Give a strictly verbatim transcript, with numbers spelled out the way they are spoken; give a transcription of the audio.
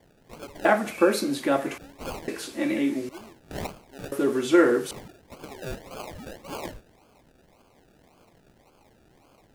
The average person's got between six and eight weeks worth of reserves.